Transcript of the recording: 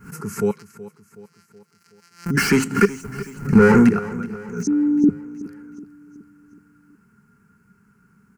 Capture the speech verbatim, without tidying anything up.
gefordert. Frühschicht, morgen die Arbeit.